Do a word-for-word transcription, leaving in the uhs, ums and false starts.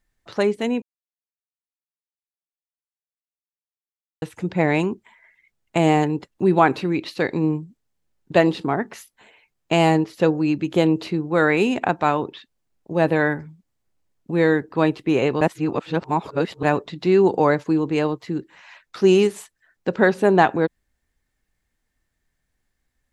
place any just comparing, and we want to reach certain benchmarks. And so we begin to worry about whether we're going to be able to see what we're out to do, or if we will be able to please the person that we're